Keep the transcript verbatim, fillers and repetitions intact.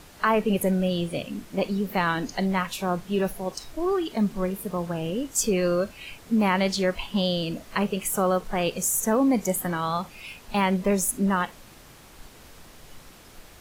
I think it's amazing that you found a natural, beautiful, totally embraceable way to manage your pain. I think solo play is so medicinal, and there's not